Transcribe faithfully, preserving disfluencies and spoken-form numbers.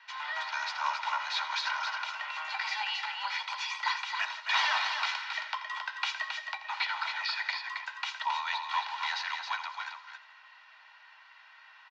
¿Ustedes dos alguna vez secuestrados a alguien? Yo que soy muy fetichista. No quiero que me seque. Todo esto podría ser un cuento, cuento.